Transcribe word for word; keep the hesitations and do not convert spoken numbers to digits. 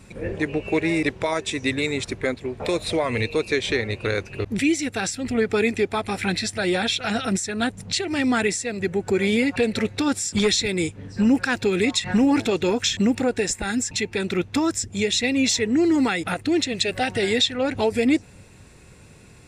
de bucurie, de pace, de liniște pentru toți oamenii, toți eșenii, cred că. Vizita Sfântului Părinte Papa Francisc la Iași a însemnat cel mai mare semn de bucurie pentru toți ieșenii, nu catolici, nu ortodoxi, nu protestanți, ci pentru toți ieșenii și nu numai. Atunci, în cetatea Ieșilor, au venit